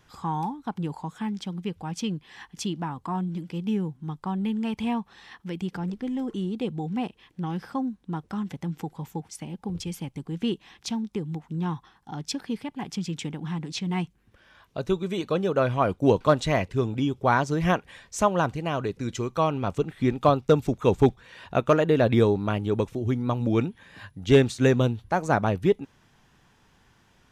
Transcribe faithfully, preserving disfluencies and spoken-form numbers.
khó, gặp nhiều khó khăn trong cái việc quá trình chỉ bảo con những cái điều mà con nên nghe theo. Vậy thì có những cái lưu ý để bố mẹ nói không mà con phải tâm phục khẩu phục sẽ cùng chia sẻ tới quý vị trong tiểu mục nhỏ uh, trước khi khép lại chương trình Chuyển động Hà Nội trưa nay. Thưa quý vị, có nhiều đòi hỏi của con trẻ thường đi quá giới hạn, song làm thế nào để từ chối con mà vẫn khiến con tâm phục khẩu phục? À, có lẽ đây là điều mà nhiều bậc phụ huynh mong muốn. James Lemon, tác giả bài viết